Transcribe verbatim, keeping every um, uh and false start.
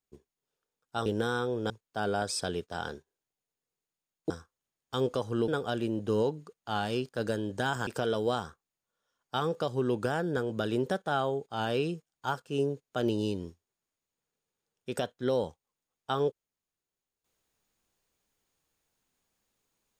ang inang nagtalasalitaan. Ang kahulugan ng alindog ay kagandahan. Ikalawa, ang kahulugan ng balintataw ay aking paningin. Ikatlo, ang